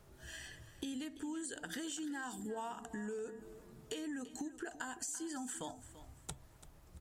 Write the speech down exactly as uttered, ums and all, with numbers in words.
Il épouse Régina Roy le et le couple a six enfants.